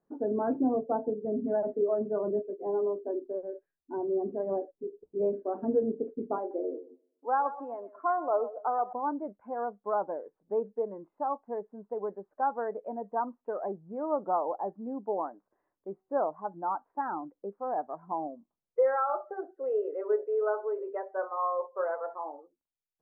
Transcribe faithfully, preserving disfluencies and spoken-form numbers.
And Marshmallow Fluff has been here at the Orangeville District Animal Center, um, the Ontario S P C A, for one hundred sixty-five days. Ralphie and Carlos are a bonded pair of brothers. They've been in shelter since they were discovered in a dumpster a year ago as newborns. They still have not found a forever home. They're all so sweet. It would be lovely to get them all forever homes.